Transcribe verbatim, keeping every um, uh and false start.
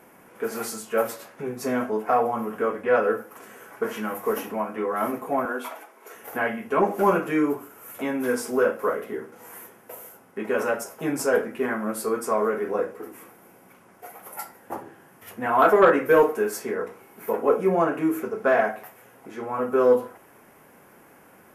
because this is just an example of how one would go together. But you know, of course, you'd want to do around the corners. Now you don't want to do in this lip right here, because that's inside the camera, so it's already light proof. Now I've already built this here, but what you want to do for the back is you want to build